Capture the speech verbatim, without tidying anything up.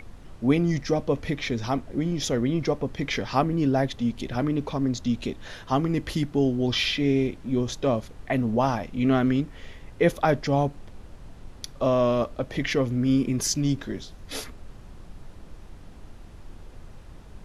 when you drop a picture, how when you sorry when you drop a picture, how many likes do you get? How many comments do you get? How many people will share your stuff, and why? You know what I mean? If I drop uh, a picture of me in sneakers,